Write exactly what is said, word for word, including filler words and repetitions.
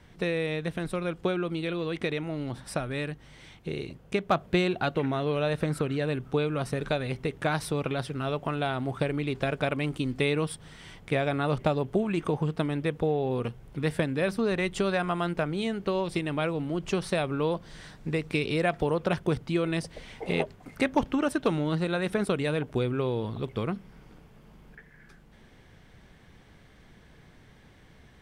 Este defensor del pueblo, Miguel Godoy, queremos saber eh, qué papel ha tomado la Defensoría del Pueblo acerca de este caso relacionado con la mujer militar Carmen Quinteros, que ha ganado estado público justamente por defender su derecho de amamantamiento. Sin embargo, mucho se habló de que era por otras cuestiones. Eh, ¿Qué postura se tomó desde la Defensoría del Pueblo, doctor?